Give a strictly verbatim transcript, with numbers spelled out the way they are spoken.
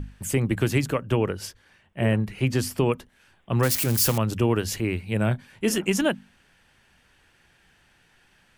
thing because he's got daughters and he just thought, I'm rescuing someone's daughters here, you know. Is it, isn't it